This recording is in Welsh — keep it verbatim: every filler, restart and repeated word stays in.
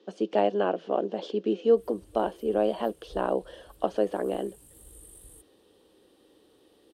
i Gaernarfon, felly bydd hi o gwmpas i roi help llaw os oes angen.